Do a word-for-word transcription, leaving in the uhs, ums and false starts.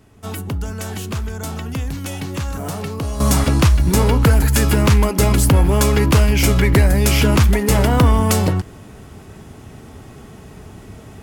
Удаляешь номера, но не меня. Алло, ну как ты там, мадам? Снова улетаешь, убегаешь от меня.